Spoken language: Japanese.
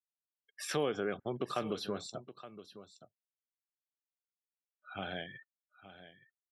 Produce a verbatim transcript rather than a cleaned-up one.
そうですよね。ほんと感動しました。ほんと感動しました。はい。はい。